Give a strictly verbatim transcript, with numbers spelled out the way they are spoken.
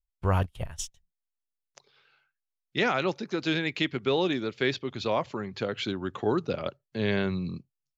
broadcast? Yeah, I don't think that there's any capability that Facebook is offering to actually record that. And